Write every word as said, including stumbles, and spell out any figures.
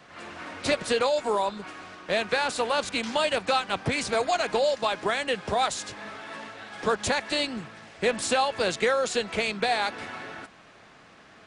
Tips it over him, and Vasilevsky might have gotten a piece of it. What a goal by Brandon Prust, protecting himself as Garrison came back.